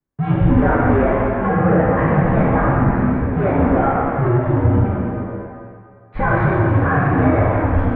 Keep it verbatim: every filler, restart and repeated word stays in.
了解个人安全档建立了主题。上世纪二十年代初期，